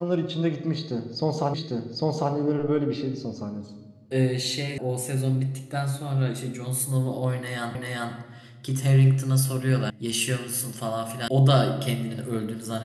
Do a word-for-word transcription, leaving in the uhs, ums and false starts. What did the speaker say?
içinde gitmişti. Son sahnemişti. Son sahneleri böyle bir şeydi son sahnesi. Ee, şey o sezon bittikten sonra işte Jon Snow'u oynayan oynayan Kit Harington'a soruyorlar yaşıyor musun falan filan. O da kendinin öldüğünü zannediyor.